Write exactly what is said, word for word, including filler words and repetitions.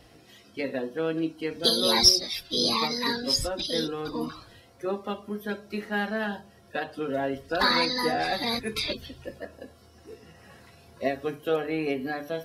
Κεραζόνι και βαλόνι, το παπελόνι και ο παππούς απ' τη χαρά κατουράει στα βρακιά. Έχω ιστορίες να σας